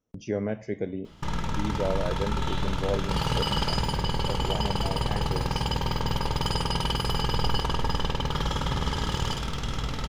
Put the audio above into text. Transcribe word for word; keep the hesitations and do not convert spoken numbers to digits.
Geometrically, these are identities involving certain functions of one or more angles.